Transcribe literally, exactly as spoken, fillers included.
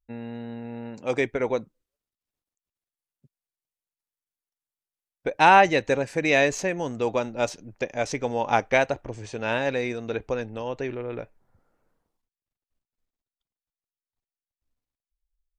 Mm, ok, pero cuando... Ah, ya te refería a ese mundo, cuando, as- te- así como a catas profesionales y donde les pones nota y bla, bla, bla.